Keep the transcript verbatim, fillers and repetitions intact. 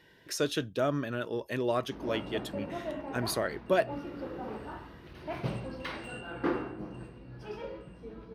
Such a dumb and a illogical idea to me. I'm sorry, but